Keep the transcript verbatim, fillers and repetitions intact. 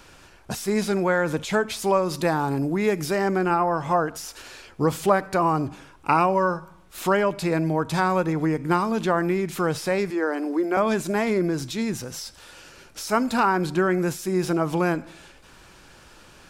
A season where the church slows down and we examine our hearts, reflect on our frailty and mortality. We acknowledge our need for a Savior, and we know his name is Jesus. Sometimes during this season of Lent,